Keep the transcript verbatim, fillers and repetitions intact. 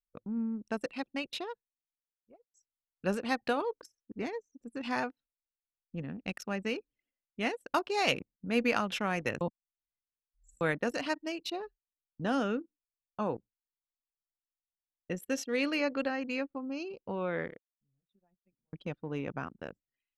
Mm, does it have nature? Yes. Does it have dogs? Yes. Does it have, you know, X Y Z? Yes. Okay. Maybe I'll try this. Or does it have nature? No. Oh. Is this really a good idea for me? Or should I think more carefully about this?